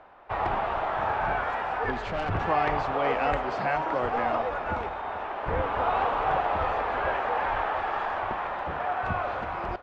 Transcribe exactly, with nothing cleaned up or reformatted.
He's trying to pry his way out of this half guard now.